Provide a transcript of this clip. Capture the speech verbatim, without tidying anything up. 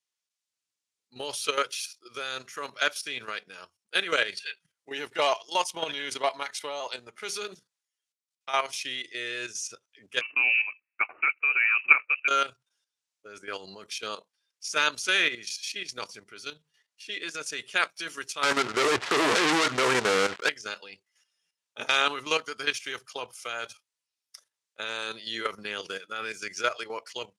More search than Trump Epstein right now. Anyway, we have got lots more news about Maxwell in the prison. How she is getting... There's the old mugshot. Sam says she's not in prison. She is at a captive retirement village for wayward millionaires. Exactly. And we've looked at the history of Club Fed. And you have nailed it. That is exactly what Club